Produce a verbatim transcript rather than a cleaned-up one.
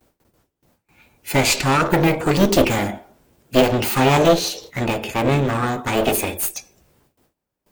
Verstorbene Politiker werden feierlich an der Kremlmauer beigesetzt.